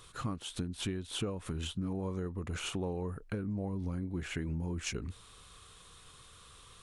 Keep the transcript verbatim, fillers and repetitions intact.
Constancy itself is no other but a slower and more languishing motion.